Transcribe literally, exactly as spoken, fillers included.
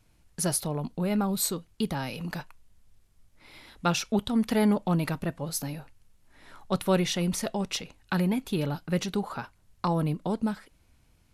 za stolom u Emausu i daje im ga. Baš u tom trenu oni ga prepoznaju. Otvoriše im se oči, ali ne tijela, već duha, a on im odmah